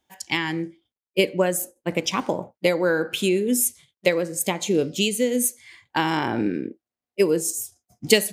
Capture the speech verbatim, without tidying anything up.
and it was like a chapel. There were pews. There was a statue of Jesus. Um, it was just